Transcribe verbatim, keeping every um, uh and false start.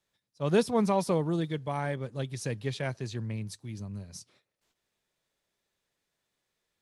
So this one's also a really good buy, but like you said, Gishath is your main squeeze on this.